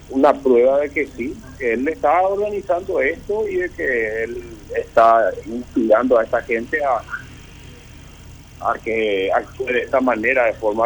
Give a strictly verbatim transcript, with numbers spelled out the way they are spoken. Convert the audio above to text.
una prueba de que sí, que él está organizando esto y de que él está instigando a esta gente a, a que actúe de esta manera, de forma